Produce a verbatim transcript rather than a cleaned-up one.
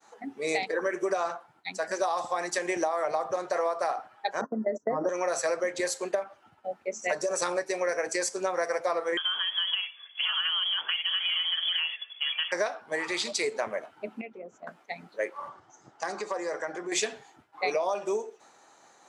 మీ pyramid కూడా చక్కగా ఆహ్వానించండి. Lockdown తర్వాత అందరం కూడా సెలబ్రేట్ చేసుకుంటాం. సజ్జన సాంగత్యం కూడా అక్కడ చేసుకుందాం. రకరకాల మెడిటేషన్ చేద్దాం madam. Right. Thank you for your contribution. Will all do